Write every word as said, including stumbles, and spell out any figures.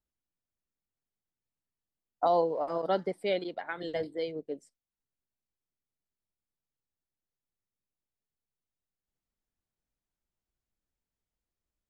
او او رد فعلي يبقى عامله ازاي وكده.